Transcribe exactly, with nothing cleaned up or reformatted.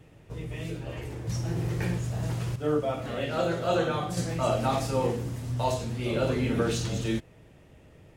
If anything, they're about to. And other other Knox, uh, Knoxville, Austin Peay, other universities do.